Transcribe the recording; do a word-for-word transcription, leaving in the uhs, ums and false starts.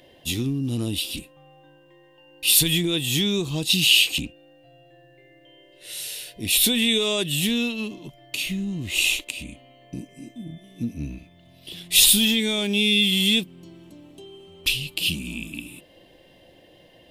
じゅうななひき、羊がじゅうはちひき、羊がじゅうきゅうひき、うん、羊がにじゅっぴき。